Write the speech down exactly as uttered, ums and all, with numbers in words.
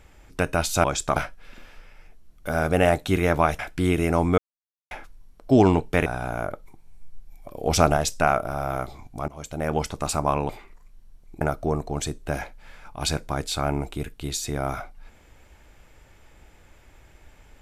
Tässä Venäjän kirjeenvaihdon piiriin on myös kuulunut per, ää, osa näistä ää, vanhoista neuvostotasavalloista, kun, kun sitten Azerbaidžan, Kirgisia,